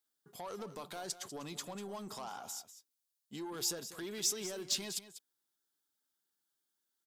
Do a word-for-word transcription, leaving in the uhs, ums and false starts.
part of the Buckeyes twenty twenty-one class. Ewers said previously he had a chance